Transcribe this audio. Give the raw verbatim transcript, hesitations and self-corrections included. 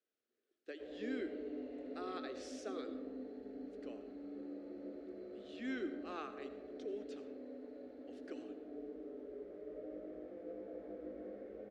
that you are a son of God. You are a daughter of God.